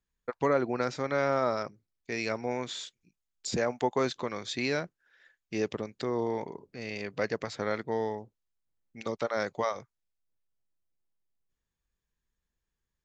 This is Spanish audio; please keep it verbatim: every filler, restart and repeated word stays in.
por alguna zona que digamos sea un poco desconocida y de pronto eh, vaya a pasar algo no tan adecuado.